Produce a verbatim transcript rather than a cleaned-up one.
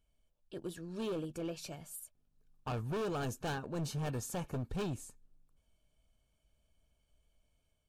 It was really delicious. I realised that when she had a second piece.